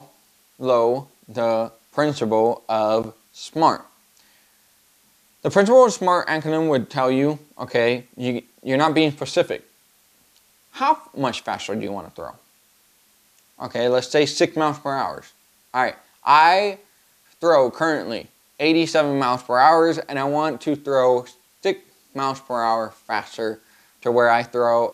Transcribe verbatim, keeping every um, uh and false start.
the principle of SMART. The principle of SMART acronym would tell you, okay, you, you're not being specific. How much faster do you want to throw? Okay, let's say six miles per hour. All right, I throw currently eighty-seven miles per hour and I want to throw six miles per hour faster to where I throw